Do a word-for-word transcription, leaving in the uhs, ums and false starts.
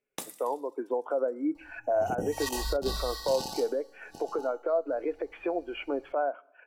Donc, ils ont travaillé euh, avec le ministère des Transports du Québec pour que dans le cadre de la réfection du chemin de fer